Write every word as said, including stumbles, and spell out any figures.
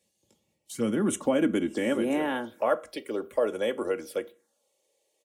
So there was quite a bit of damage. Yeah. Our particular part of the neighborhood is like